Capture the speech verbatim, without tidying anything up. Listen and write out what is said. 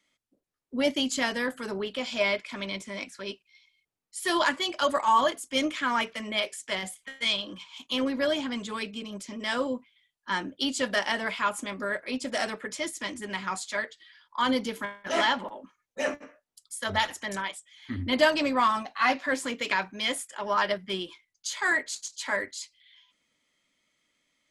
with each other for the week ahead coming into the next week. So I think overall it's been kind of like the next best thing. And we really have enjoyed getting to know um, each of the other house member, each of the other participants in the house church on a different level. So that's been nice. Mm-hmm. Now, don't get me wrong. I personally think I've missed a lot of the church church